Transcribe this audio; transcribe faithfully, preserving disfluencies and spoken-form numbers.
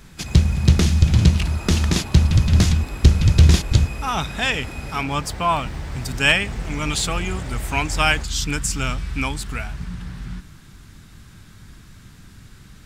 Ah, hey, I'm What's Paul, and today I'm gonna show you the frontside Schnitzler nose grab.